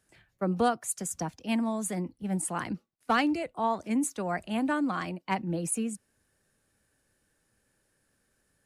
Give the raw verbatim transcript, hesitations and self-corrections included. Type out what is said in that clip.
from books to stuffed animals and even slime. Find it all in store and online at Macy's.